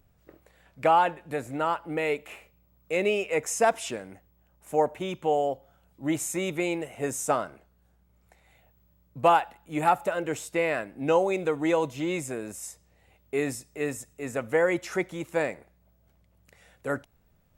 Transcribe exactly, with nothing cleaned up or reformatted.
God does not make any exception for people receiving His Son. But you have to understand, knowing the real Jesus is, is, is a very tricky thing. There are